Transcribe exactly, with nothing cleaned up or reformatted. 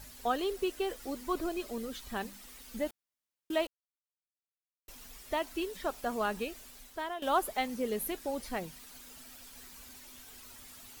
অলিম্পিকের উদ্বোধনী অনুষ্ঠান যে তার তিন সপ্তাহ আগে তারা লস অ্যাঞ্জেলেসে পৌঁছায়।